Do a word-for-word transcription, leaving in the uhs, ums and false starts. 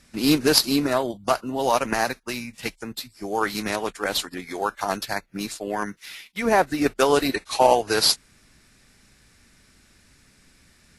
The, this email button will automatically take them to your email address or to your Contact Me form. You have the ability to call this